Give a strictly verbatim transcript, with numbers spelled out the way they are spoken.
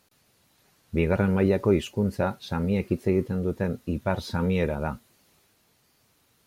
Bigarren mailako hizkuntza samiek hitz egiten duten ipar-samiera da.